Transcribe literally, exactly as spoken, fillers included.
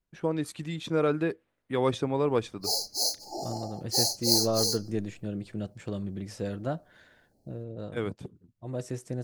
Şu an eskidiği için herhalde yavaşlamalar başladı. Anladım. S S D vardır diye düşünüyorum iki bin altmış olan bir bilgisayarda. Ee, Evet. ama S S D'nin